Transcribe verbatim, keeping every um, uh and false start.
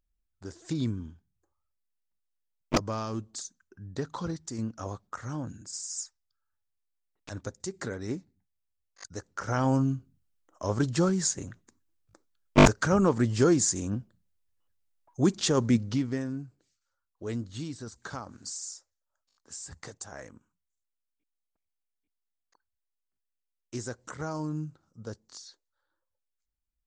the theme about decorating our crowns, and particularly the crown of rejoicing. The crown of rejoicing, which shall be given when Jesus comes the second time, is a crown that